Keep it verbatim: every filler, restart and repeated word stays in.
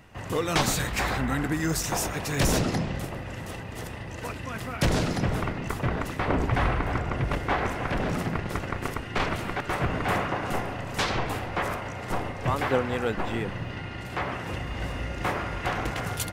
Go a little sick. I'm going to be useless like this. Watch my back. Thunder near a gym.